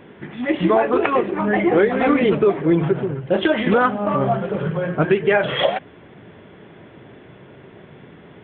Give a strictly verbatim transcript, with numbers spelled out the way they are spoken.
Mais je suis pas photo. Oui, oui, oui, une photo. Oui, une photo. Attention, Julien. Impeccable.